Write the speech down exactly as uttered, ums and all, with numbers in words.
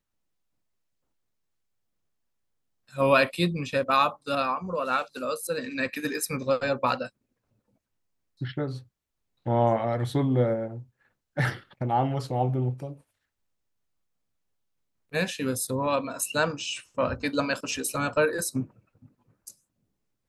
هو اكيد مش هيبقى عبد عمرو ولا عبد العزة، لان اكيد الاسم اتغير بعدها. مش لازم. هو الرسول آه، كان عمه اسمه عبد المطلب. ماشي، بس هو ما اسلمش، فاكيد لما يخش الاسلام هيغير اسمه.